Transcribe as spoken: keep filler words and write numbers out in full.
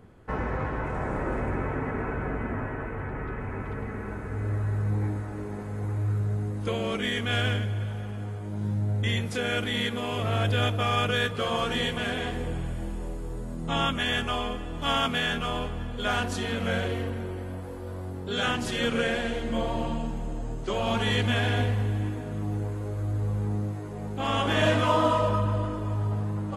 Dorime, interrimo ad appare dorime, ameno, ameno, lancire, lanciremo, dorime, ameno,